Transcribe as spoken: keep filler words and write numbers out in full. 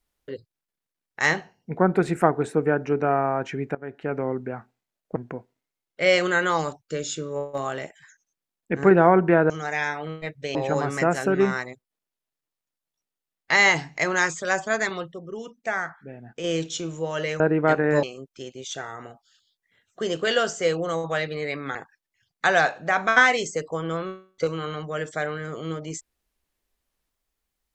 Eh? In quanto si fa questo viaggio da Civitavecchia ad Olbia? Tempo. E una notte ci vuole. E poi da Eh? Olbia, da- Un'ora, un'ora e venti diciamo o a in mezzo al Sassari? mare. Eh, è una, la strada è molto brutta Bene. e ci vuole Ad un po' arrivare... venti, diciamo. Quindi quello se uno vuole venire in mare. Allora, da Bari, secondo me, se uno non vuole fare un, uno di